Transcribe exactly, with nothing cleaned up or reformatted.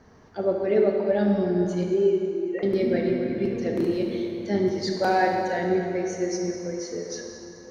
Abagore bakora mu ngeri zinyuranye bari bitabiriye itangizwa rya New Faces, New Voices.